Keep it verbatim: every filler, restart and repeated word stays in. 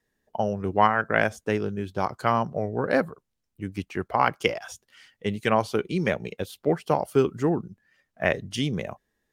on the wiregrass daily news dot com or wherever you get your podcast. And you can also email me at sports talk philip jordan at gmail